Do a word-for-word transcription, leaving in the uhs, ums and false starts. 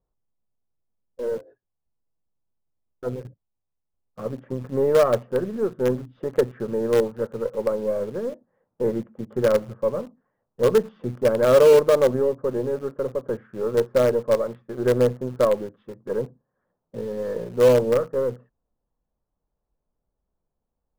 Evet. Tabii. Abi çünkü meyve ağaçları biliyorsun önce çiçek açıyor meyve olacak olan yerde. Erikli, kirazlı falan. E o da çiçek yani. Ara oradan alıyor o poleni öbür tarafa taşıyor vesaire falan. İşte üremesini sağlıyor çiçeklerin. E, doğal olarak evet.